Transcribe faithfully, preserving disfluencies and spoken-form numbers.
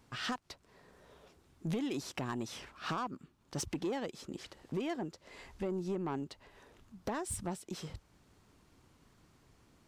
hat, will ich gar nicht haben. Das begehre ich nicht. Während, wenn jemand das, was ich